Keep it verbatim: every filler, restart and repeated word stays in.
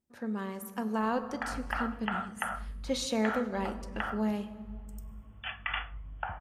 Compromise allowed the two companies to share the right of way.